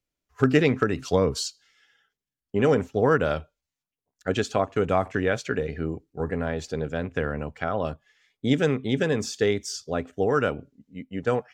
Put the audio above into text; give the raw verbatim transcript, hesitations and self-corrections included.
we're getting pretty close. You know, in Florida, I just talked to a doctor yesterday who organized an event there in Ocala. Even, even in states like Florida, you, you don't